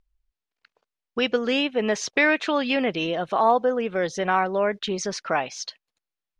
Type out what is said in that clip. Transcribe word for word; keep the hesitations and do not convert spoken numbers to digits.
We believe in the spiritual unity of all believers in our Lord Jesus Christ.